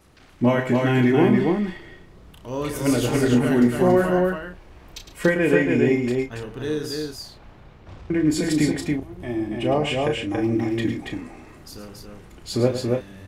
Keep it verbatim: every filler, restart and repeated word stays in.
Market ninety-one. Oh, it's one hundred forty-four. Freight at eighty-eight. I hope it is. one hundred sixty. And Josh at ninety-two. So, so. So that's that.